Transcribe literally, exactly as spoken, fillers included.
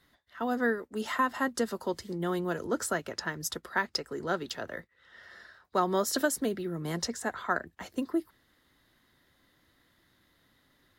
However, we have had difficulty knowing what it looks like at times to practically love each other. While most of us may be romantics at heart, I think we